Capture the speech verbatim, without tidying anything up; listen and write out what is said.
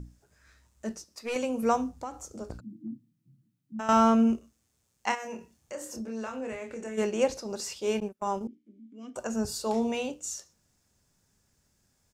het tweelingvlampad. Dat um, en is het belangrijk dat je leert onderscheiden van wat is een soulmate